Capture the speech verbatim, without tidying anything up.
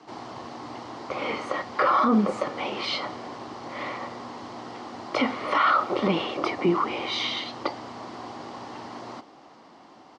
'Tis a consummation devoutly to be wished.